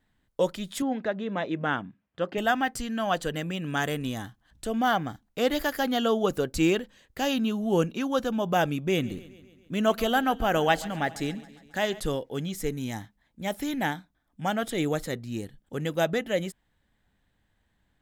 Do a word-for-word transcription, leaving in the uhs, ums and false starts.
Ok ichung' ka gima ibam. To kela matin nowacho ne min mare niya, to mama, ere kaka nyalo wuotho tir ka in iwuon iwuotho mobami bende? Min okela noparo wachno matin, kaeto onyise niya, nyathina, mano to iwacho adier. Onego abed ranyisi